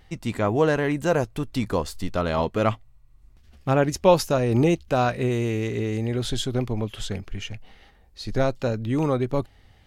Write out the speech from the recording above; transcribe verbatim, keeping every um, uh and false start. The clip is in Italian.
politica vuole realizzare a tutti i costi tale opera? Ma la risposta è netta e, e nello stesso tempo molto semplice. Si tratta di uno dei pochi